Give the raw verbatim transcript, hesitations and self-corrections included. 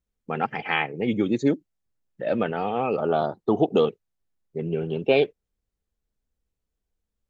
mà nó hài hài, nó vui vui tí xíu, để mà nó gọi là thu hút được những những, những cái